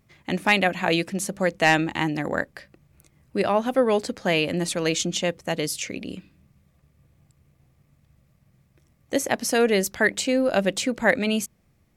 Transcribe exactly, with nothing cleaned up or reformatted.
and find out how you can support them and their work. We all have a role to play in this relationship that is treaty. This episode is part two of a two-part mini